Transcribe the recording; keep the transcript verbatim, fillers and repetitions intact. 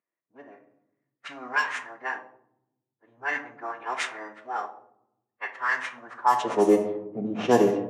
with her. Through a rush, no doubt, but he might have been going elsewhere as well. At times he was conscious of it, and he shuddered.